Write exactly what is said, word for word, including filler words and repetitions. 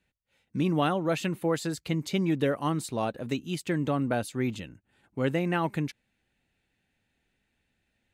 Meanwhile, Russian forces continued their onslaught of the eastern Donbas region, where they now controlled